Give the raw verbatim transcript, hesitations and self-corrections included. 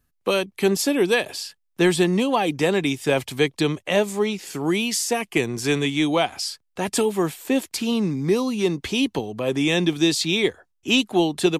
But consider this. There's a new identity theft victim every three seconds in the U S That's over fifteen million people by the end of this year, equal to the